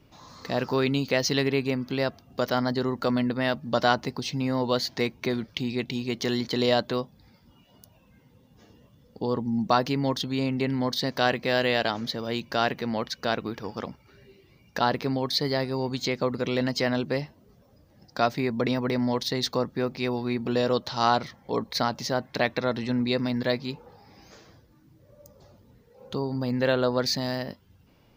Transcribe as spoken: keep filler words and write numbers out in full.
खैर कोई नहीं, कैसी लग रही है गेम प्ले आप बताना ज़रूर कमेंट में। आप बताते कुछ नहीं हो, बस देख के ठीक है ठीक है चल चले आते हो। और बाकी मोड्स भी हैं, इंडियन मोड्स हैं कार के। अरे आराम से भाई कार के मोड्स, कार को ही ठोक रहा हूँ। कार के मोड्स से जाके वो भी चेकआउट कर लेना चैनल पे, काफ़ी बढ़िया बढ़िया मोड्स है स्कॉर्पियो की, वो भी बोलेरो, थार और साथ ही साथ ट्रैक्टर अर्जुन भी है महिंद्रा की। तो महिंद्रा लवर्स हैं